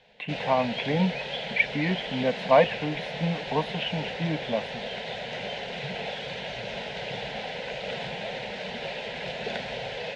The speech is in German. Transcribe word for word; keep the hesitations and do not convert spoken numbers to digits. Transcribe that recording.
Titan Klim spielt in der zweithöchsten russischen Spielklasse.